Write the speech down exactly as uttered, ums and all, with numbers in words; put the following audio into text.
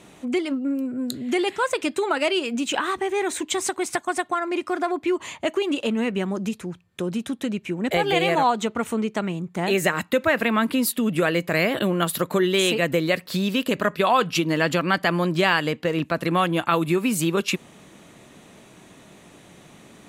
delle, delle cose che tu magari dici ah beh è vero, è successa questa cosa qua, non mi ricordavo più, e quindi e noi abbiamo di tutto, di tutto e di più. Ne parleremo oggi approfonditamente. Eh? Esatto, e poi avremo anche in studio alle tre un nostro collega sì. degli archivi che proprio oggi nella giornata mondiale per il patrimonio audiovisivo ci